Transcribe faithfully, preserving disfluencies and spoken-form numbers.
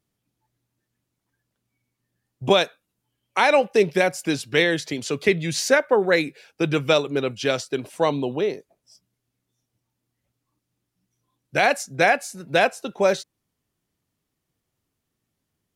But I don't think that's this Bears team. So can you separate the development of Justin from the wins? That's that's that's the question.